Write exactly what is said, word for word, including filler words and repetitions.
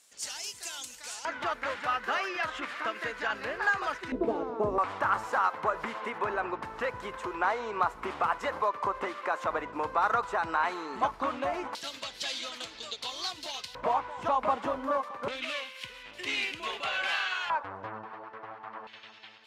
বলবিতি বললাম গো ভিতরে কিছু নাই মাস্তি বাজের পক্ষ থেকে সবার ঈদ মোবারক জানাই মক্কন নেই সবার জন্য ঈদ মোবারক।